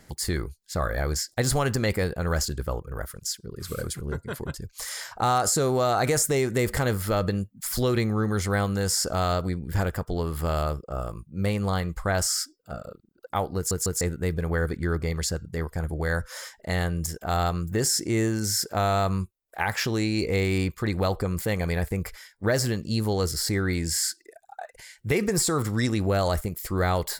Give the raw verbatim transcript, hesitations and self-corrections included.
too. Sorry, I was. I just wanted to make a, an Arrested Development reference. Really, is what I was really looking forward to. Uh, so uh, I guess they they've kind of uh, been floating rumors around this. Uh, we've had a couple of uh, um, mainline press uh, outlets. Let's let's say that they've been aware of it. Eurogamer said that they were kind of aware, and um, this is. Um, actually a pretty welcome thing. I mean, I think Resident Evil as a series, they've been served really well, I think, throughout